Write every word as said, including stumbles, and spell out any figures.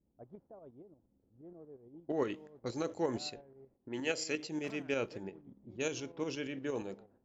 Ой, познакомься, меня с этими ребятами, я же тоже ребенок.